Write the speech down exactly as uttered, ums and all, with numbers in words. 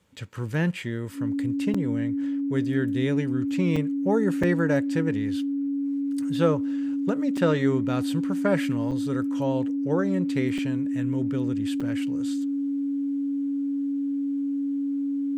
to prevent you from continuing with your daily routine or your favorite activities. So let me tell you about some professionals that are called orientation and mobility specialists.